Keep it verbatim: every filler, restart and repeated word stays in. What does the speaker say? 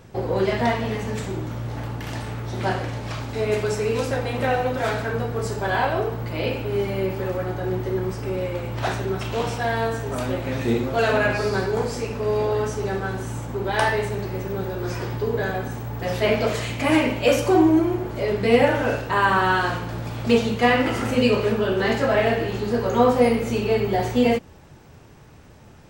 ¿O ya cada quien hace su, su parte? Eh, pues seguimos también cada uno trabajando por separado, okay. eh, pero bueno, también tenemos que hacer más cosas, este, sí. colaborar con más músicos, ir a más lugares, enriquecernos de más culturas. Perfecto. Karen, ¿es común eh, ver a mexicanos, sí digo, por ejemplo, el maestro Varela y tú se conocen, siguen las giras?